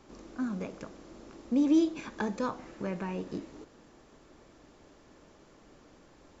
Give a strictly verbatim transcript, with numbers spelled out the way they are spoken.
ah black dog maybe a dog whereby it